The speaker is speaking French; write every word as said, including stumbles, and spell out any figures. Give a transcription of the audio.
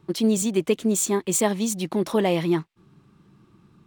En Tunisie, des techniciens et services du contrôle aérien